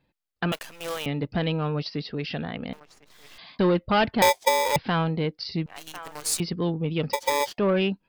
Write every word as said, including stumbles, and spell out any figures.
I'm a chameleon depending on which situation I'm in. So with podcasts, I found it to be the most suitable medium to tell a story.